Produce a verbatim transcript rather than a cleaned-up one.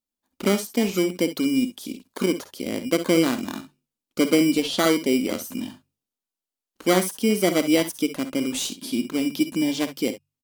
Proste, żółte tuniki, krótkie, do kolana. To będzie szał tej wiosny. Płaskie, zawadiackie kapelusiki, błękitne żakiety.